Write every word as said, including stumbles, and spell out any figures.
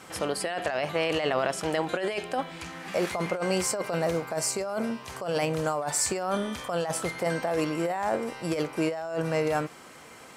Solución a través de la elaboración de un proyecto. El compromiso con la educación, con la innovación, con la sustentabilidad y el cuidado del medio ambiente.